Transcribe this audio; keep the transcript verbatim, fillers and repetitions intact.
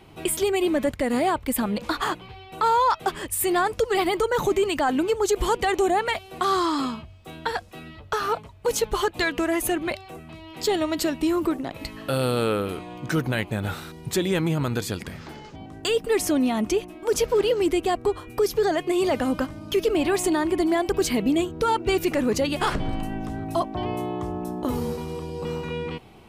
इसलिए मेरी मदद कर रहा है आपके सामने। आ, आ, सिनान तुम रहने दो, मैं खुद ही निकाल लूंगी। मुझे बहुत दर्द हो रहा है। मैं आ, आ, आ, मुझे बहुत दर्द हो रहा है सर में। चलो मैं चलती हूँ। Good night. गुड नाइट नैना। चलिए अम्मी हम अंदर चलते हैं। एक मिनट सोनिया आंटी, मुझे पूरी उम्मीद है कि आपको कुछ भी गलत नहीं लगा होगा, क्योंकि मेरे और सिनान के दरमियान तो कुछ है भी नहीं। तो आप बेफिक्र हो जाइए।